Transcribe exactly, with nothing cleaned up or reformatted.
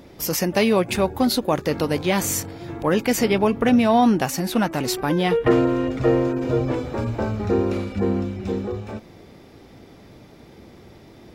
sesenta y ocho con su cuarteto de jazz, por el que se llevó el premio Ondas en su natal España.